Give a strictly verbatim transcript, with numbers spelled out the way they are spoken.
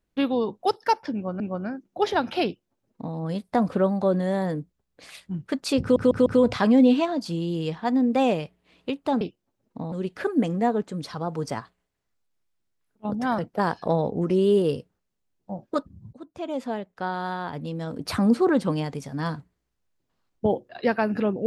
그리고 꽃 같은 거는 거는 꽃이랑 케이크. 어, 일단 그런 거는, 음. 그치, 그, 그, 그, 그거 당연히 해야지. 하는데, 일단, 케이크. 어, 우리 큰 맥락을 좀 잡아보자. 그러면 어떡할까? 어, 우리 어, 호, 호텔에서 할까? 아니면 장소를 정해야 되잖아. 뭐 약간 그런